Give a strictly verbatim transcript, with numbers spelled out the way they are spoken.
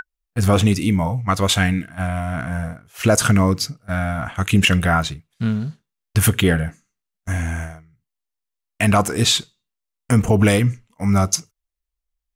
Het was niet Imo, maar het was zijn uh, flatgenoot uh, Hakim Shangazi. Mm. De verkeerde. Uh, en dat is een probleem, omdat